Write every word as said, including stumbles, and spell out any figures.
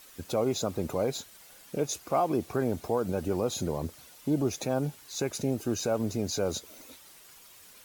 to tell you something twice, it's probably pretty important that you listen to him. Hebrews ten, sixteen through seventeen says,